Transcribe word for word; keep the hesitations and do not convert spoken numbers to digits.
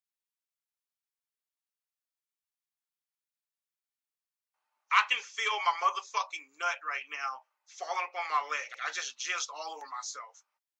I can feel my motherfucking nut right now falling up on my leg. I just jizzed all over myself.